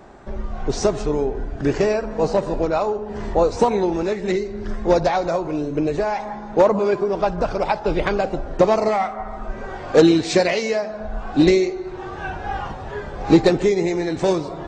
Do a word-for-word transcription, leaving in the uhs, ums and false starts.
استبشروا بخير وصفقوا له وصلوا من أجله ودعوا له بالنجاح، وربما يكونوا قد دخلوا حتى في حملات التبرع الشرعية لتمكينه من الفوز